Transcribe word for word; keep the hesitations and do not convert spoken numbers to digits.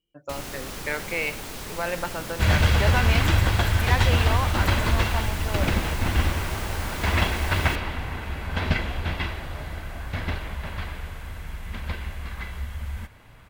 Entonces, creo que igual es bastante admirable. Yo también, mira que yo, a mí no me gusta mucho.